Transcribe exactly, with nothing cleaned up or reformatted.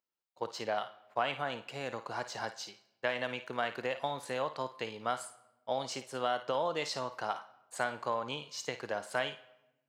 こちら ファイファインケーろくはちはち ダイナミックマイクで音声をとっています。音質はどうでしょうか？参考にしてください。